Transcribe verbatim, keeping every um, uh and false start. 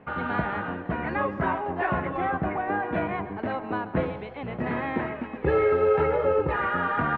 And I'm so proud to tell the world, yeah, I love my baby anytime.